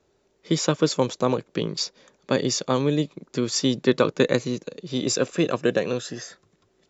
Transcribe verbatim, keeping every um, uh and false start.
he suffers from stomach pains but is unwilling to see the doctor as he he is afraid of the diagnosis